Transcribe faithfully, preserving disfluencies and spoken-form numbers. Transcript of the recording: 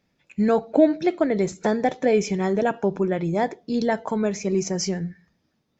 No cumple con el estándar tradicional de la popularidad y la comercialización.